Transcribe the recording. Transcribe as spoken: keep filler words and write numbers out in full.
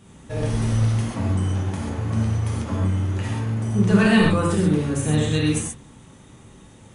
Dobar dan, pozdravljam vas na žurnalis.